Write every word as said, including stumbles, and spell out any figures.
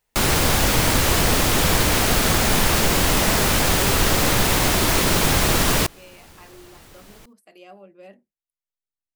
Que a las dos nos gustaría volver.